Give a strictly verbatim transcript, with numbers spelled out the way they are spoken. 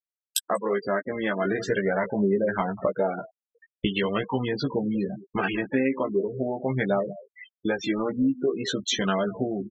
aprovechaba que mi mamá le servía la comida y la dejaba empacada. Y yo me comía su comida. Imagínate cuando era un jugo congelado, le hacía un hoyito y succionaba el jugo.